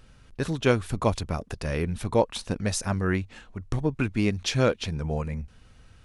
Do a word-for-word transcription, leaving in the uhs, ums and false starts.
Little Joe forgot about the day and forgot that Miss Amory would probably be in church in the morning.